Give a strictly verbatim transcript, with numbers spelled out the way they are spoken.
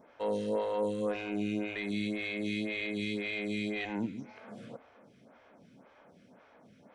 الضالين